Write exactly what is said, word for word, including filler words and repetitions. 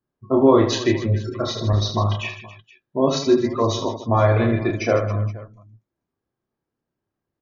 avoid speaking to customers much, mostly because of my limited German.